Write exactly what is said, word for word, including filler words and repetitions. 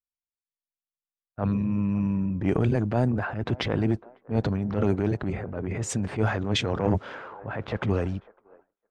أم بيقول لك بقى ان حياته اتشقلبت مية وتمانين درجة. بيقول لك بيحب بقى، بيحس ان في واحد ماشي وراه، واحد شكله غريب.